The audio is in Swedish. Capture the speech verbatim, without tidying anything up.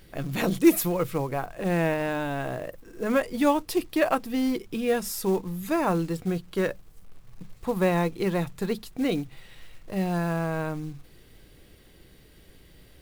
En väldigt svår fråga. Eh, men jag tycker att vi är så väldigt mycket på väg i rätt riktning. Eh,